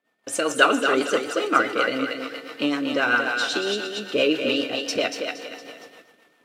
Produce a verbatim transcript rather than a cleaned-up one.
sells dog treats at the flea market, and, and uh, she gave me a tip.